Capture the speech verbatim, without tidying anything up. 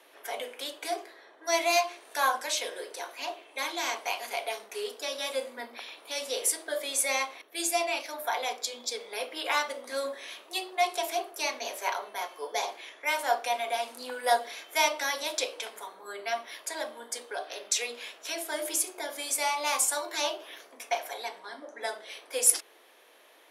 phải được ký kết. Ngoài ra còn có sự lựa chọn khác, đó là bạn có thể đăng ký cho gia đình mình theo dạng Super Visa. Visa này không phải là chương trình lấy pê rờ bình thường, nhưng nó cho phép cha mẹ và ông bà của bạn ra vào Canada nhiều lần và có giá trị trong vòng mười năm, tức là Multiple Entry, khác với Visitor Visa là sáu tháng. Các bạn phải làm mới một lần thì